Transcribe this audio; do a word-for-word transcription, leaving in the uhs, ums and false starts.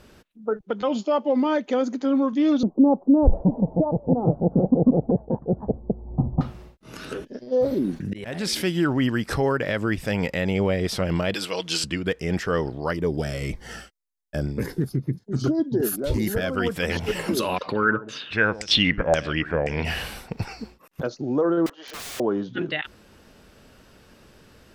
But but don't stop on my account. Let's get to them reviews. Snap, snap, snap, snap. Hey. I just figure we record everything anyway, so I might as well just do the intro right away and keep everything. It's awkward. Just keep everything. That's literally what you should always do. I'm down.